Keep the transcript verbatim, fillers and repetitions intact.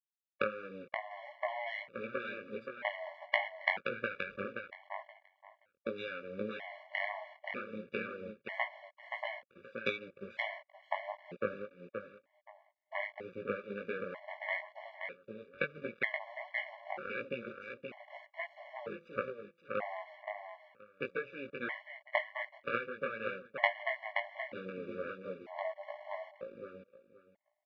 Especially